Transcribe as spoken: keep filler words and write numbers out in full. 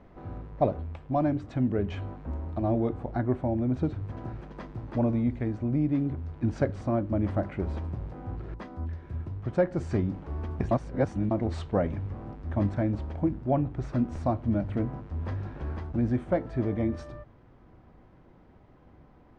Hello, my name is Tim Bridge and I work for Agrifarm Limited, one of the U K's leading insecticide manufacturers. Protector C is a biocidal spray. It contains zero point one percent cypermethrin and is effective against